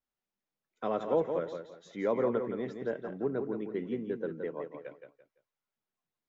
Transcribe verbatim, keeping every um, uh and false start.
A les golfes s'hi obre una finestra amb una bonica llinda també gòtica.